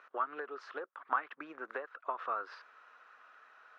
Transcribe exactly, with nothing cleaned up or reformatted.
One little slip might be the death of us.